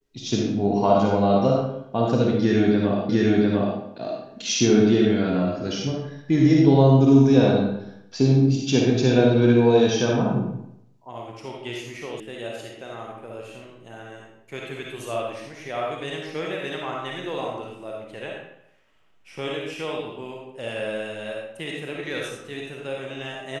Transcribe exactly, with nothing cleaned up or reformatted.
için bu harcamalarda bankada bir geri ödeme geri ödeme ya, kişiye ödeyemiyor yani arkadaşıma. Bildiğin dolandırıldı yani. Senin hiç yakın çevrende böyle bir olay yaşayan var mı? Abi çok geçmiş olsun. İşte gerçekten arkadaşın yani kötü bir tuzağa düşmüş. Ya abi benim şöyle benim annemi dolandırdılar bir kere. Şöyle bir şey oldu bu eee Twitter'ı biliyorsun. Twitter'da önüne